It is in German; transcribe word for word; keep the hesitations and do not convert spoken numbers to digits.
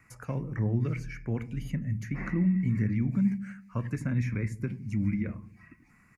Pascal Rollers sportlichen Entwicklung in der Jugend hatte seine Schwester Julia.